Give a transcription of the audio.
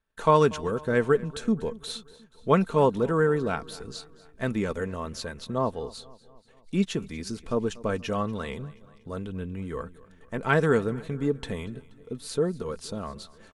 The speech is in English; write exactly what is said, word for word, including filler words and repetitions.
College work, I have written two books, one called Literary Lapses and the other Nonsense Novels. Each of these is published by John Lane, London and New York, and either of them can be obtained, absurd though it sounds,